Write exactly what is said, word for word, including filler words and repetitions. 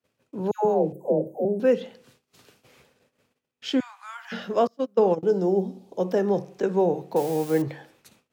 Walkover. Sjugul var så dårlig nå at jeg måtte våke over den.